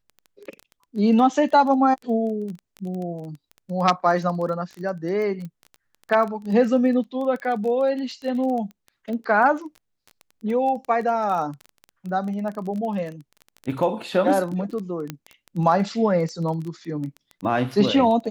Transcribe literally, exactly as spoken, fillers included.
E não aceitava mais o, o, o rapaz namorando a filha dele. Acabou, resumindo tudo, acabou eles tendo um caso e o pai da, da menina acabou morrendo. E como que chama? Cara, muito doido. Má Influência, o nome do filme. Má Influência. Assisti ontem.